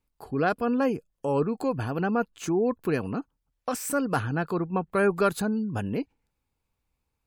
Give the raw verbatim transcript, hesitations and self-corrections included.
खुलापनलाई अरूको भावनामा चोट पुर्याउन असल बहानाको रूपमा प्रयोग गर्छन् भन्ने?